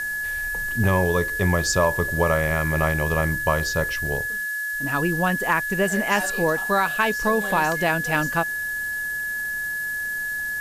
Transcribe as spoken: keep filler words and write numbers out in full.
know, like, in myself, like, what I am, and I know that I'm bisexual. And how he once acted as an escort for a high-profile downtown couple.